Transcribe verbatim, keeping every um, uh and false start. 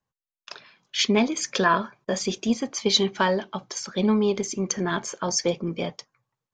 Schnell ist klar, dass sich dieser Zwischenfall auf das Renommee des Internats auswirken wird.